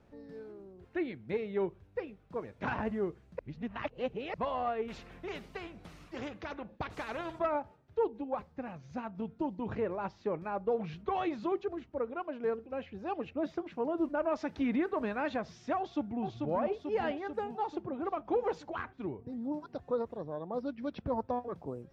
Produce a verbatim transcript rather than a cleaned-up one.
Tem e-mail, tem comentário, tem voz e tem recado pra caramba. Tudo atrasado, tudo relacionado aos dois últimos programas, Leandro, que nós fizemos. Nós estamos falando da nossa querida homenagem a Celso Blues Boy e ainda nosso programa Covers quatro. Tem muita coisa atrasada, mas eu vou te perguntar uma coisa.